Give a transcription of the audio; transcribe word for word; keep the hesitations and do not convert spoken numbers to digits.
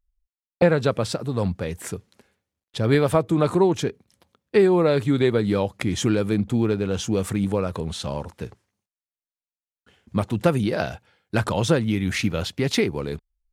Era già passato da un pezzo. Ci aveva fatto una croce e ora chiudeva gli occhi sulle avventure della sua frivola consorte. Ma tuttavia la cosa gli riusciva spiacevole.